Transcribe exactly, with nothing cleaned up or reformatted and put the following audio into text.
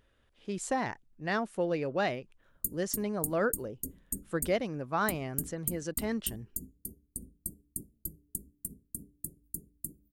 He sat, now fully awake, listening alertly, forgetting the viands in his attention.